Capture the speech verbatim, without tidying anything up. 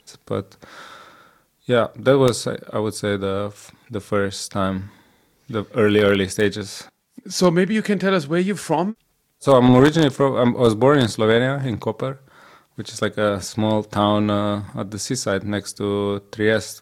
But yeah, that was, I would say, the the first time, the early, early stages. So maybe you can tell us where you're from? So I'm originally from, I was born in Slovenia, in Koper, which is like a small town uh, at the seaside next to Trieste.